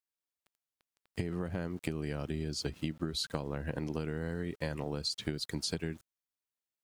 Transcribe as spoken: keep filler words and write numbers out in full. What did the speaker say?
Avraham Gileadi is a Hebrew scholar and literary analyst who is considered